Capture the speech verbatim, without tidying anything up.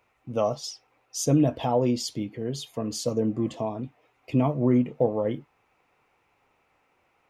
Thus, some Nepali speakers from southern Bhutan cannot read or write.